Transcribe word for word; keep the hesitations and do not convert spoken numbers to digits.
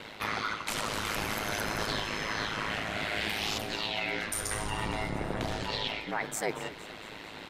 Right, safe.